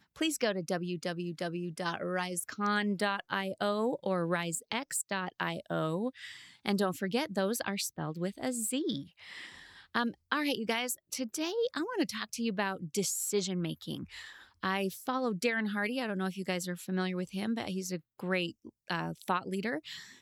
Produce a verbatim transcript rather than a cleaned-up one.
please go to w w w dot risecon dot io or risex dot io. And don't forget, those are spelled with a Z. Um, all right, you guys, today I want to talk to you about decision-making. I follow Darren Hardy. I don't know if you guys are familiar with him, but he's a great uh, thought leader.